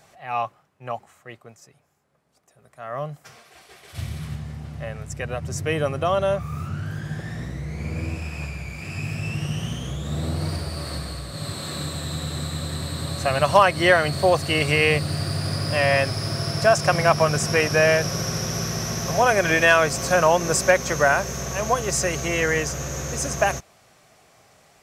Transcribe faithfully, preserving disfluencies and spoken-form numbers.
our knock frequency. Turn the car on and let's get it up to speed on the dyno. So I'm in a high gear, I'm in fourth gear here, and just coming up on the speed there. And what I'm going to do now is turn on the spectrograph, and what you see here is this is back